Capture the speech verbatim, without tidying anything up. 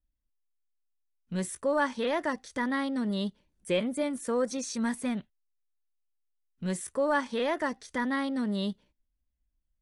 息子は部屋が汚いのに全然掃除しません。息子は部屋が汚いのに